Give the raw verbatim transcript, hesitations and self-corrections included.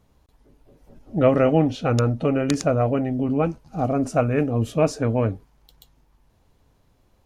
Gaur egun San Anton eliza dagoen inguruan arrantzaleen auzoa zegoen.